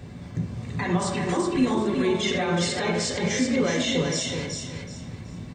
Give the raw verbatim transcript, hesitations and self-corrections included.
and must be put beyond the reach of our mistakes and tribulations.